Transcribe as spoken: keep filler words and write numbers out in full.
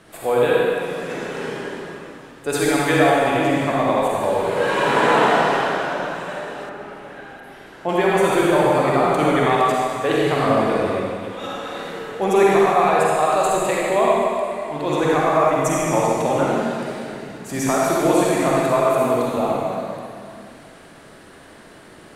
Freude. Deswegen haben wir da auch die richtige Kamera aufgebaut. Und wir haben uns natürlich auch ein paar Gedanken darüber gemacht, welche Kamera wir da nehmen. Unsere Kamera heißt Atlas Detektor und unsere Kamera wiegt siebentausend Tonnen. Sie ist halb so groß wie die Kathedrale von Notre Dame.